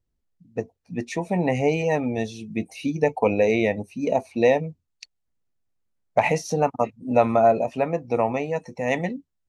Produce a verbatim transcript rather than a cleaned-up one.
بت بتشوف ان هي مش بتفيدك ولا ايه؟ يعني في افلام بحس لما لما الافلام الدرامية تتعمل